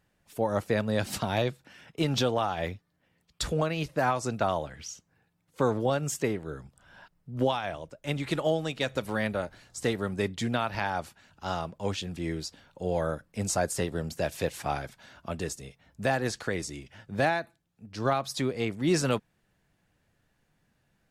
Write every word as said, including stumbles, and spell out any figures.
for a family of five in July, twenty thousand dollars for one stateroom. Wild. And you can only get the veranda stateroom. They do not have um, ocean views or inside staterooms that fit five on Disney. That is crazy. That drops to a reasonable